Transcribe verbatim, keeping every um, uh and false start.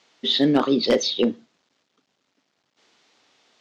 sonorisation.